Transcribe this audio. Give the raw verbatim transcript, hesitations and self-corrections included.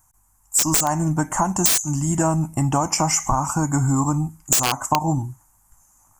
Zu seinen bekanntesten Liedern in deutscher Sprache gehören "Sag warum".